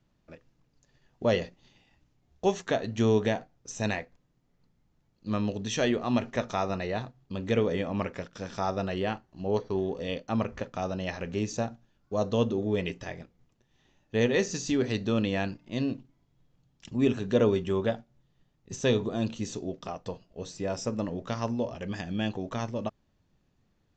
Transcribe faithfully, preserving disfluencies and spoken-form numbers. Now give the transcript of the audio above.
waayahay qofka jooga Sanaag ma Muqdisho ayuu amar ka qaadanayaa ma Garowe ayuu amar ka qaadanayaa ma wuxuu amar ka qaadanayaa Hargeysa waa dood ugu weyn ee taagan reer S C waxay doonayaan in wiilka Garowe jooga isaga go'aankiisa uu qaato oo siyaasadan uu ka hadlo arrimaha ammaanka uu ka hadlo